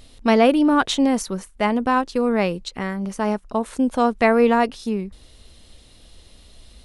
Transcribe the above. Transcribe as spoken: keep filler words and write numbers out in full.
My lady Marchioness was then about your age, and as I have often thought very like you.